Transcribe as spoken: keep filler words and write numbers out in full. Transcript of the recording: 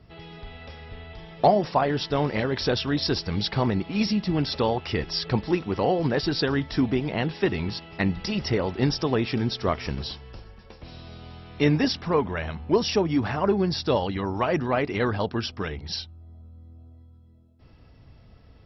All Firestone air accessory systems come in easy-to-install kits, complete with all necessary tubing and fittings and detailed installation instructions. In this program, we'll show you how to install your Ride Right air helper springs.